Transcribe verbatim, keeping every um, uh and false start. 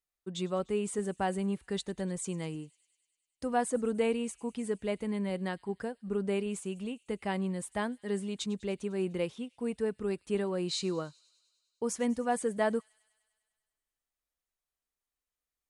от живота й са запазени в къщата на сина й. Това са бродерии с куки за плетене на една кука, бродерии с игли, тъкани на стан, различни плетива и дрехи, които е проектирала и шила. Освен това създадох